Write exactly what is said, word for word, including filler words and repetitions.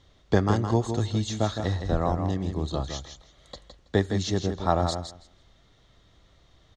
به من گفت و هیچ وقت احترام نمی گذاشت، به ویژه به پرست